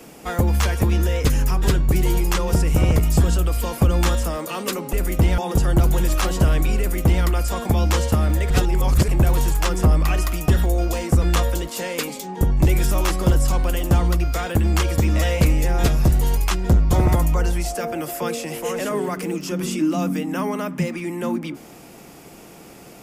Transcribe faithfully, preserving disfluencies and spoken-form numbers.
The fact that we lit, hop on the beat and you know it's a hit. Switch up the flow for the one time. I'm on the every day, all turn up when it's crunch time. Eat every day, I'm not talking about lunchtime. Nigga, I leave my cooking, that was just one time. I just be different ways, I'm not finna change. Niggas always gonna talk, but they not really about it, and niggas be lame, yeah. All my brothers, we step into function. And I'm rocking new drip and she love it. Now when I baby, you know we be